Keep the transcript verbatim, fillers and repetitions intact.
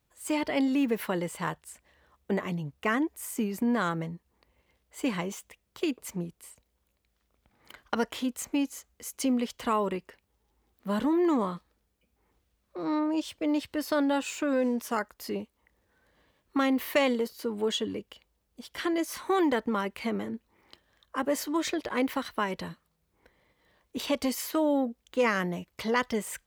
Sie hat ein liebevolles Herz und einen ganz süßen Namen. Sie heißt Kiezmiez. Aber Kiezmiez ist ziemlich traurig. Warum nur? Ich bin nicht besonders schön, sagt sie. Mein Fell ist so wuschelig. Ich kann es hundertmal kämmen, aber es wuschelt einfach weiter. Ich hätte so gerne glattes,